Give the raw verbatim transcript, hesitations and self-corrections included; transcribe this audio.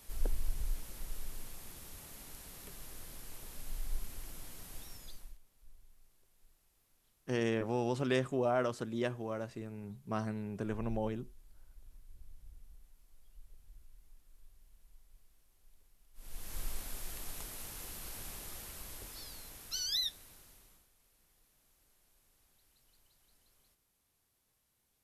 Eh, ¿vos, vos solés jugar o solías jugar así en, más en teléfono móvil?